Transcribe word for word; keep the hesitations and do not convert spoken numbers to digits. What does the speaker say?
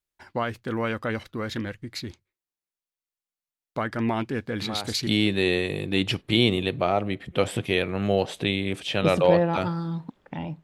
vaihtelua, joka johtuu esimerkiksi paikan maantieteellisestä maschi, de, dei gioppini, le Barbie, piuttosto che erano mostri, facevano la lotta. Ah, ok.